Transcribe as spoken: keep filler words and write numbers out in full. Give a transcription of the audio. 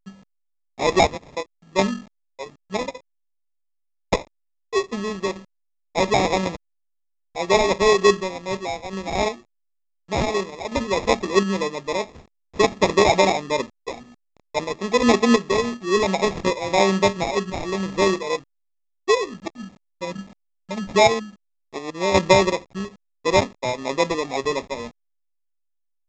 جدا هيطلع يغني درجة سيئة جدا لما يطلع يغني معاه. ما علينا، الأب بيبقى خاف الابن لو نضارات ده التربية عبارة عن ضرب يعني. لما يكون كل ما يكون متضايق يقول لما أحس أغاين بات مع ابني أعلمه ازاي يبقى راجل. ازاي؟ ويقعد بقى يضرب فيه كده، فالموضوع بيبقى معضلة فعلا.